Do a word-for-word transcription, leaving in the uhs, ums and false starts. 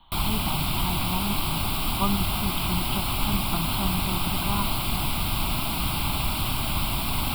One was taken just ten from turned over the grass.